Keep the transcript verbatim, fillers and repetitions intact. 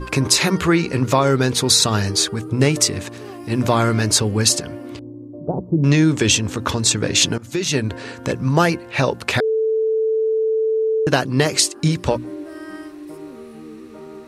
contemporary environmental science with native environmental wisdom. That's a new vision for conservation, a vision that might help carry that next epoch.